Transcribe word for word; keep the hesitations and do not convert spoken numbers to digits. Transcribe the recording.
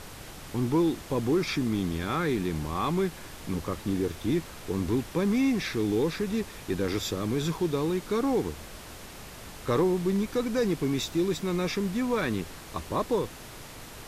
Он был побольше меня или мамы, но, как ни верти, он был поменьше лошади и даже самой захудалой коровы. Корова бы никогда не поместилась на нашем диване, а папа